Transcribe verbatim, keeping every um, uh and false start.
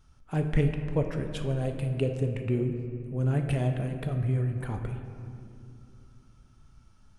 I paint portraits when I can get them to do. When I can't, I come here and copy.